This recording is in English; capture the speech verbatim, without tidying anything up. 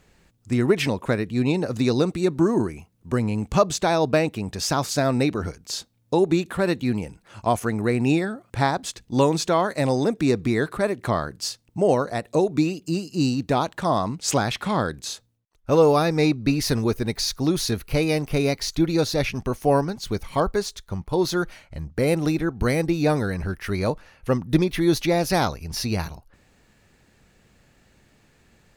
The original credit union of the Olympia Brewery, bringing pub-style banking to South Sound neighborhoods. O B Credit Union, offering Rainier, Pabst, Lone Star, and Olympia Beer credit cards. More at obee.com slash cards. Hello, I'm Abe Beeson with an exclusive K N K X studio session performance with harpist, composer, and bandleader Brandy Younger and her trio from Demetrius Jazz Alley in Seattle.